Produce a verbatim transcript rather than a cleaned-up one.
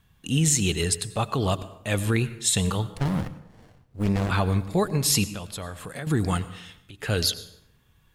easy it is to buckle up every single time. We know how important seatbelts are for everyone because